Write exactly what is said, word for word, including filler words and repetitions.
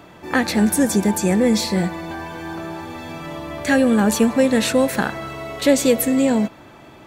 阿成自己的结论是，套用劳勤辉的说法，这些资料